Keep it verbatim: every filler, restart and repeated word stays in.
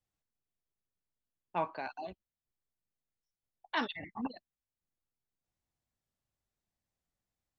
Ok. Ah, mas